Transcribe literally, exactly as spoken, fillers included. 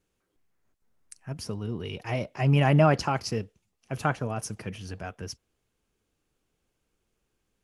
Absolutely. I, I mean, I know I talked to, I've talked to lots of coaches about this,